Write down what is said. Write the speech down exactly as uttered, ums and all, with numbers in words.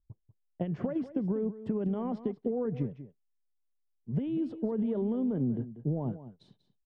and trace the group to a Gnostic origin. These were the illumined ones,